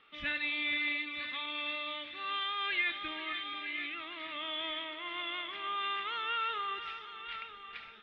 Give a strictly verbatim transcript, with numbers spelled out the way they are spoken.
سرین آقای دنیا